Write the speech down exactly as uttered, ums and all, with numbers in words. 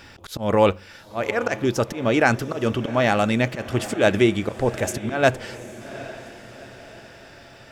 Ról. Ha érdeklődsz a téma iránt, nagyon tudom ajánlani neked, hogy füleld végig a podcastünk mellett.